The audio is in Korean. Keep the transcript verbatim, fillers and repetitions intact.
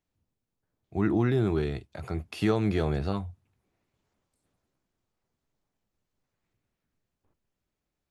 올, 올리는 왜 약간 귀염귀염해서?